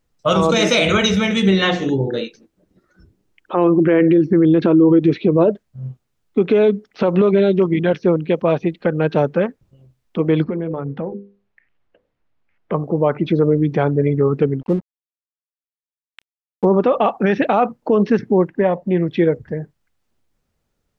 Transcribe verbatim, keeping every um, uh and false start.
और हाँ उसको ऐसे बिल्कुल। एडवर्टीजमेंट भी मिलना शुरू हो गई थी। हाँ उनको ब्रांड डील्स भी मिलने चालू हो गई थी उसके बाद। क्योंकि सब लोग है ना जो विनर्स है उनके पास ही करना चाहता है। तो बिल्कुल मैं मानता हूँ। तो हमको बाकी चीज़ों में भी ध्यान देने की जरूरत है बिल्कुल। और बताओ आ, वैसे आप कौन से स्पोर्ट पे अपनी रुचि रखते हैं?